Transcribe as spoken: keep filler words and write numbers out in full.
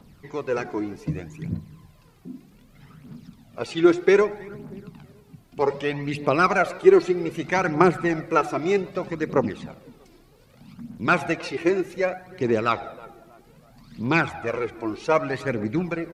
de la coincidencia. Así lo espero, porque en mis palabras quiero significar más de emplazamiento que de promesa, más de exigencia que de halago, más de responsable servidumbre